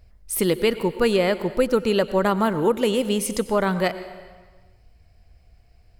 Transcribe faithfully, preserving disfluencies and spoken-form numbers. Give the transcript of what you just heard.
சில பேர் குப்பைய குப்பை தொட்டியில போடாம ரோட்லயே வீசிட்டு போறாங்க.